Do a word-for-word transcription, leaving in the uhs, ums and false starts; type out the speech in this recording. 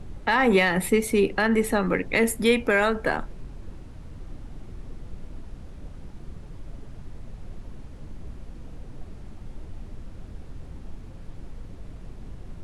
Ah, ya, sí, sí, Andy Samberg. Es Jay Peralta.